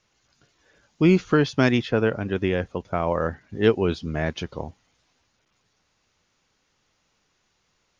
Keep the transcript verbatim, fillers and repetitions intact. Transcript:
We first met each other under the Eiffel Tower. It was magical.